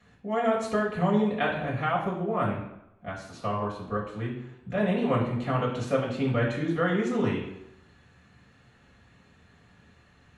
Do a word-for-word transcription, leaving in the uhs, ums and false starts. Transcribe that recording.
Why not start counting at a half of one? Asked the Sawhorse abruptly. Then anyone can count up to seventeen by twos very easily.